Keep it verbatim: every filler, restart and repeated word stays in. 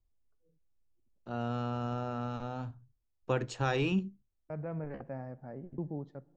आ, परछाई। कदम रहता है भाई, तू पूछ अब।